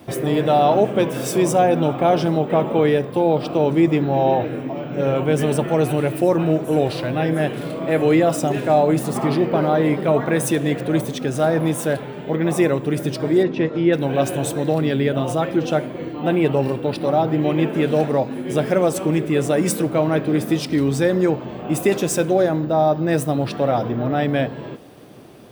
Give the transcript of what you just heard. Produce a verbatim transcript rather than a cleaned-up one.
I da opet svi zajedno kažemo kako je to što vidimo vezano za poreznu reformu loše. Naime, evo ja sam kao istarski župan, a i kao predsjednik turističke zajednice organizirao turističko vijeće i jednoglasno smo donijeli jedan zaključak da nije dobro to što radimo, niti je dobro za Hrvatsku, niti je za Istru kao najturističkiju zemlju i stječe se dojam da ne znamo što radimo. Naime,